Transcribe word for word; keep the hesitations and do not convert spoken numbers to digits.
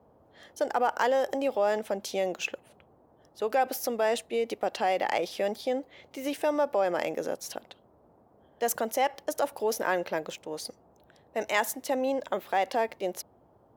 sind aber alle in die Rollen von Tieren geschlüpft. So gab es zum Beispiel die Partei der Eichhörnchen, die sich für mehr Bäume eingesetzt hat. Das Konzept ist auf großen Anklang gestoßen. Beim ersten Termin am Freitag, den